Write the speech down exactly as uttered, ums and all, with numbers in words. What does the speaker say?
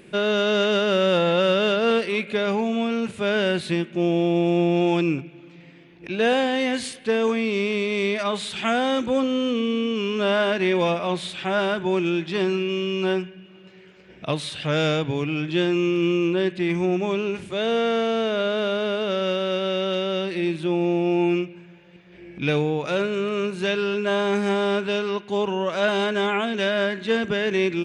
أولئك هم الفاسقون. لا يستوي أصحاب النار وأصحاب الجنة أصحاب الجنة هم الفائزون. لو أنزلنا هذا القرآن على جبل